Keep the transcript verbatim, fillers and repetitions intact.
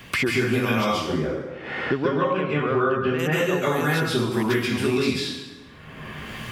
Purgen in Austria. The Roman emperor demanded a ransom for Richard's release.